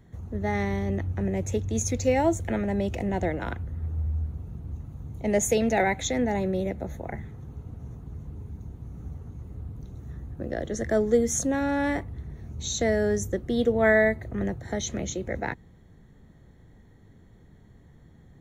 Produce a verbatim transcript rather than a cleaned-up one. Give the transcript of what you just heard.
Then I'm gonna take these two tails and I'm gonna make another knot in the same direction that I made it before. Here we go, just like a loose knot, shows the beadwork. I'm gonna push my shaper back.